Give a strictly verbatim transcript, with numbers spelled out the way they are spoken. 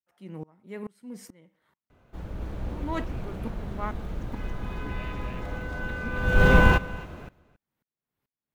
откинула. Я говорю, в смысле? Ночью